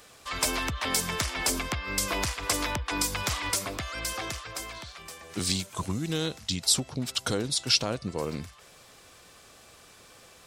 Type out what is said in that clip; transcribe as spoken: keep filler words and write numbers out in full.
Wie Grüne die Zukunft Kölns gestalten wollen.